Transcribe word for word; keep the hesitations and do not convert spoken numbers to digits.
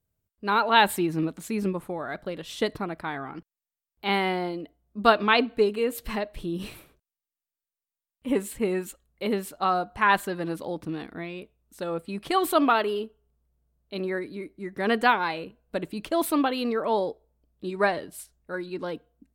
Not last season, but the season before. I played a shit ton of Chiron. And, but my biggest pet peeve is his, his uh, passive and his ultimate, right? So if you kill somebody and you're, you're, you're gonna die, but if you kill somebody in your ult, you res, or you, like,